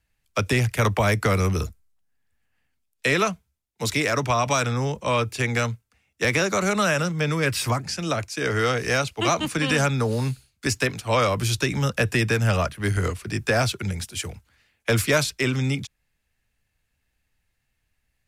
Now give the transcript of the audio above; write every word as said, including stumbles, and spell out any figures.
Og det kan du bare ikke gøre noget ved. Eller, måske er du på arbejde nu og tænker, jeg gad godt høre noget andet, men nu er jeg tvangsindlagt til at høre jeres program, fordi det har nogen bestemt højere op i systemet, at det er den her radio, vi hører, for det er deres yndlingsstation. halvfjerds elleve ni